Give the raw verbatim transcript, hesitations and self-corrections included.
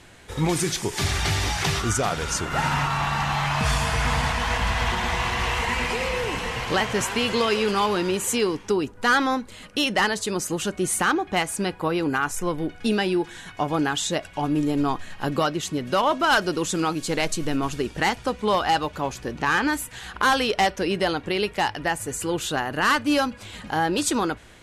Muzičku zavesu. Leto je stiglo i u novu emisiju Tu i tamo i danas ćemo slušati samo pesme koje u naslovu imaju ovo naše omiljeno godišnje doba. Doduše, mnogi će reći da je možda i pretoplo, evo kao što je danas, ali eto, idealna prilika da se sluša radio. Mi ćemo na